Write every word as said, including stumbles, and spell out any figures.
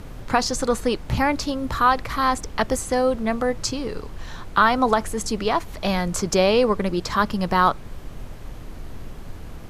Precious Little Sleep Parenting Podcast, episode number two. I'm Alexis G B F, and today we're going to be talking about